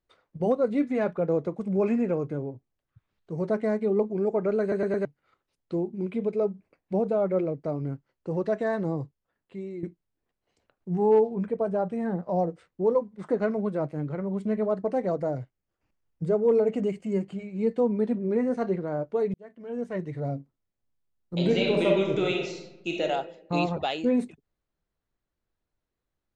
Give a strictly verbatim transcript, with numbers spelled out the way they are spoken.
बहुत अजीब बिहेव कर रहे होते हैं, कुछ बोल ही नहीं रहे होते हैं वो। तो होता क्या है कि उन लोग उन लोग को डर लग जाए, तो उनकी मतलब बहुत ज्यादा डर लगता है उन्हें। तो होता क्या है ना कि वो उनके पास जाते हैं और वो लोग उसके घर में घुस जाते हैं। घर में घुसने के बाद पता क्या होता है, जब वो लड़की देखती है कि ये तो मेरे मेरे जैसा दिख रहा है, पूरा एग्जैक्ट मेरे जैसा ही दिख रहा है, बिल्ड तो एग्जैक्ट सब बिल्कुल कुछ। ट्विंस की तरह। हाँ क्योंकि हाँ, स्पाइस, ट्विंस।